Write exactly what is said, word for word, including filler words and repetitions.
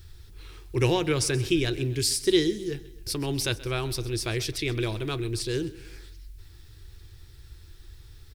Och då har du alltså en hel industri som omsätter, vad omsätter i Sverige? tjugotre miljarder, möbelindustrin.